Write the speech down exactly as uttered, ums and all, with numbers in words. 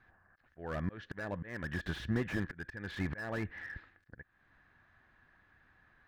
for uh, most of Alabama, just a smidgen for the Tennessee Valley.